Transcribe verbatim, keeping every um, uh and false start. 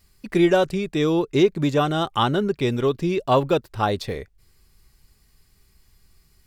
ક્રીડાથી તેઓ એકબીજાના આનંદ કેન્દ્રોથી અવગત થાય છે.